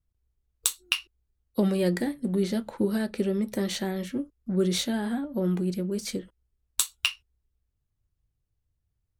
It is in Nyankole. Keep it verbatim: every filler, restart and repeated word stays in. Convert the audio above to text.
Omuyaga nigwija kuhuha aha kiromita nshanju buri shaaha omu bwire bw'ekiro.